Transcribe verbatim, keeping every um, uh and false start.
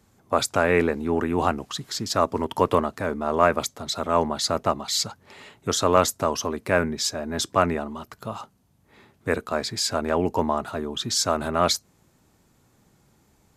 Vasta eilen juuri juhannuksiksi saapunut kotona käymään laivastansa Rauman satamassa, jossa lastaus oli käynnissä ennen Spanjan matkaa. Verkaisissaan ja ulkomaanhajuisissaan hän asti